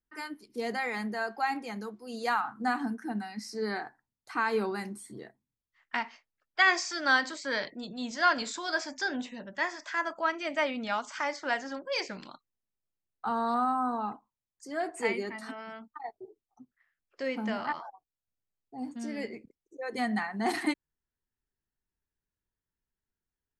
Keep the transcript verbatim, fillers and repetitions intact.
跟别的人的观点都不一样，那很可能是他有问题。哎，但是呢，就是你你知道你说的是正确的，但是它的关键在于你要猜出来这是为什么。哦，只有猜一姐姐疼猜呢？对疼爱，的，哎，这个嗯，有点难呢。